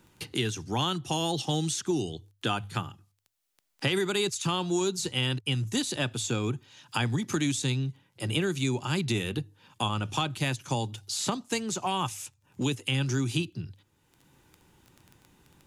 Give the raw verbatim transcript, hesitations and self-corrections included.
is ron paul homeschool dot com. Hey everybody, it's Tom Woods, and in this episode, I'm reproducing an interview I did on a podcast called Something's Off with Andrew Heaton.